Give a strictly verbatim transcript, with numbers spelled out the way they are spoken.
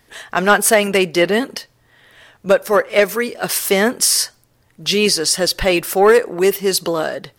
I'm not saying they didn't, but for every offense, Jesus has paid for it with his blood.